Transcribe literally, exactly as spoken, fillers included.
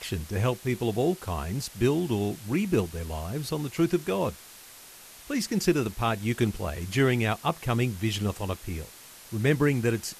action to help people of all kinds build or rebuild their lives on the truth of God. Please consider the part you can play during our upcoming Vision-a-thon appeal, remembering that it's